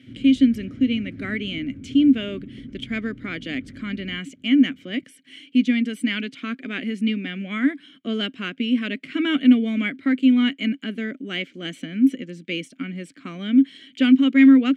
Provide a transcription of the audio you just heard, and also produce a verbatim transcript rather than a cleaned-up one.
Publications including The Guardian, Teen Vogue, The Trevor Project, Condé Nast, and Netflix. He joins us now to talk about his new memoir, Hola Papi, How to Come Out in a Walmart Parking Lot and Other Life Lessons. It is based on his column. John Paul Brammer, welcome